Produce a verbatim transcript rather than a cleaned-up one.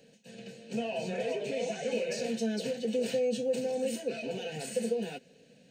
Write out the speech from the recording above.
No, man, you can't be doing that. Sometimes we have to do things you wouldn't normally do, no matter how difficult, how